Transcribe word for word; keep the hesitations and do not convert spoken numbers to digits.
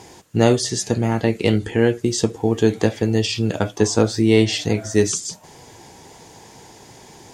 No systematic, empirically supported definition of dissociation exists.